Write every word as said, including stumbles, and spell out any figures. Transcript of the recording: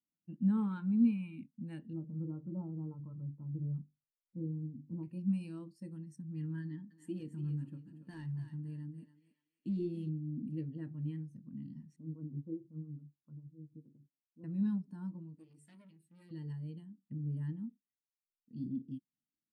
No, a mí me la la temperatura era la correcta, creo. Em, la que es medio obse con eso es mi hermana, sigue tomando chocolate, es bastante grande, y, mm, le la ponía, no sé, ponele a cincuenta y seis segundos, por así decirlo. Y a mí me gustaba como que le saquen el frío de la heladera en verano y y